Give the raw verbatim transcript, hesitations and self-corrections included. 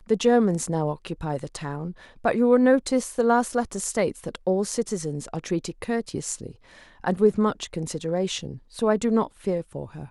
The Germans now occupy the town, but you will notice the last letter states that all citizens are treated courteously and with much consideration, so I do not fear for her.